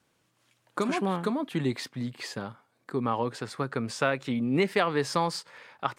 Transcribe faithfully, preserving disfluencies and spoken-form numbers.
Comment, comment tu l'expliques ça, qu'au Maroc, ça soit comme ça, qu'il y ait une effervescence artistique